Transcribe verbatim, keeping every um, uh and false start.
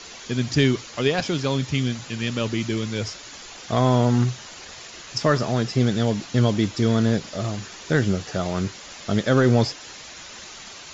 And then two, are the Astros the only team in, in the M L B doing this? Um, as far as the only team in M L B doing it, um, there's no telling. I mean, everyone wants